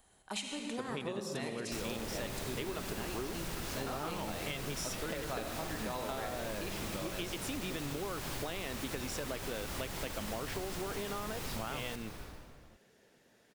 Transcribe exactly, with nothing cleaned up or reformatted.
I should be glad. Painted a similar scene. Said they went up to the roof, and he said, thirty-five hundred dollars uh, it, it seemed even more planned because he said like the like like the marshals were in on it. Wow. And